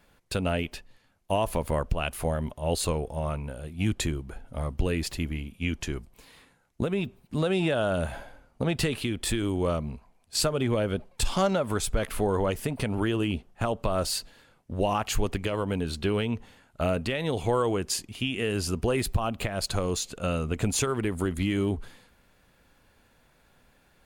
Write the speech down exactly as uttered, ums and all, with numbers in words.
tonight off of our platform, also on uh, YouTube, uh, Blaze T V YouTube. Let me let me uh, let me take you to um, somebody who I have a ton of respect for, who I think can really help us watch what the government is doing. Uh, Daniel Horowitz, he is the Blaze podcast host, uh, the Conservative Review.